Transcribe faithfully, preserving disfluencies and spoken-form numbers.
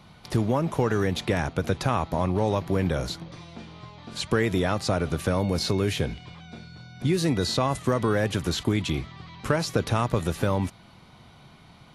to one quarter inch gap at the top on roll-up windows. Spray the outside of the film with solution. Using the soft rubber edge of the squeegee, press the top of the film